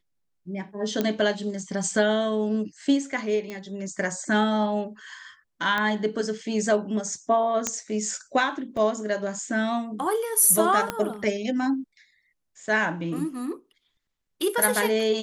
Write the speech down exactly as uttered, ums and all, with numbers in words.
Me apaixonei pela administração, fiz carreira em administração, aí depois eu fiz algumas pós, fiz quatro pós-graduação Olha voltada para o só! tema, sabe? Uhum. E você chegou Trabalhei